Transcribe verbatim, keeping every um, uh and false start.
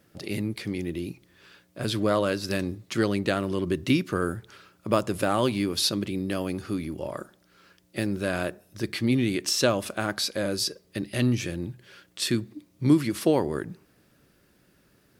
in community, as well as then drilling down a little bit deeper about the value of somebody knowing who you are, and that the community itself acts as an engine to move you forward.